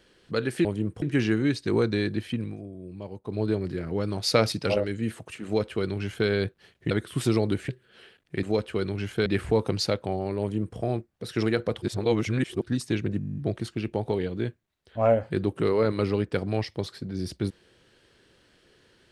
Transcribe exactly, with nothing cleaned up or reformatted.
Bah, les films Envie me que j'ai vus, c'était ouais, des, des films où on m'a recommandé, on m'a dit, ah ouais, non, ça, si t'as Ouais. jamais vu, il faut que tu le vois, tu vois. Et donc j'ai fait, avec tout ce genre de films, et de vois, tu vois. Et donc j'ai fait des fois comme ça quand l'envie me prend, parce que je regarde pas trop descendant, je me lis sur d'autres listes et je me dis, bon, qu'est-ce que j'ai pas encore regardé? Ouais. Et donc, euh, ouais, majoritairement, je pense que c'est des espèces